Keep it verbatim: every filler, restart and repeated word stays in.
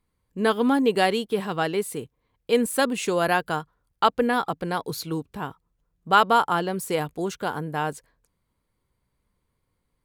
نغمہ نگاری کے حوالے سے ان سب شعرا کا اپنا اپنا اسلوب تھا بابا عالم سیاہ پوش کا انداز